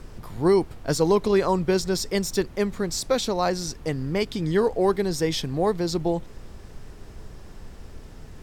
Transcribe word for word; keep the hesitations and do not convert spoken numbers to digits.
Group. As a locally owned business, Instant Imprint specializes in making your organization more visible